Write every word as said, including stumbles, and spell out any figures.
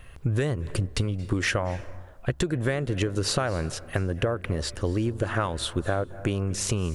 Then, continued Bouchon, I took advantage of the silence and the darkness to leave the house without being seen.